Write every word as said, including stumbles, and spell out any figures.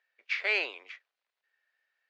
change